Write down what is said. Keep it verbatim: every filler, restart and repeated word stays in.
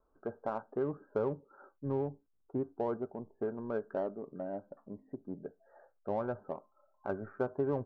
prestar atenção no que pode acontecer no mercado, né, em seguida. Então, olha só, a gente já teve um